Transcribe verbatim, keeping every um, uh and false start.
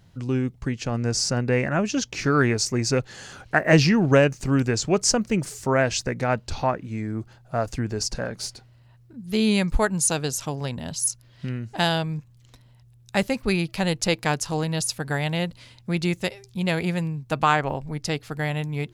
Luke preach on this Sunday, and I was just curious, Lisa, as you read through this, what's something fresh that God taught you uh, through this text? The importance of His holiness. Hmm. Um, I think we kind of take God's holiness for granted. We do, th- you know, even the Bible we take for granted. And you,